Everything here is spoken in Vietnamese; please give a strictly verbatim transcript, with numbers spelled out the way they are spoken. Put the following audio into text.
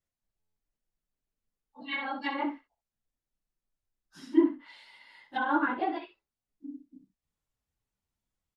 ô kê, ô kê. Rồi, hỏi tiếp đi.